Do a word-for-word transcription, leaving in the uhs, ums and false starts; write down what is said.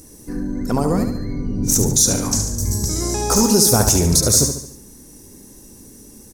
Am I right? Thought so. Cordless vacuums are